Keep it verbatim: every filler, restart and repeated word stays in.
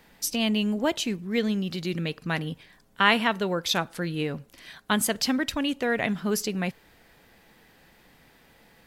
Understanding what you really need to do to make money, I have the workshop for you. On September twenty-third, I'm hosting my